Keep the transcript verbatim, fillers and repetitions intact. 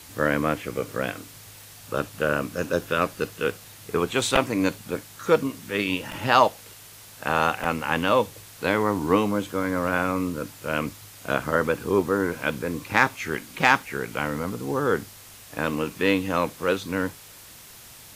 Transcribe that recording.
very much of a friend. But um, they, they felt that uh, it was just something that, that couldn't be helped. Uh, and I know there were rumors going around that um, uh, Herbert Hoover had been captured, captured, I remember the word, and was being held prisoner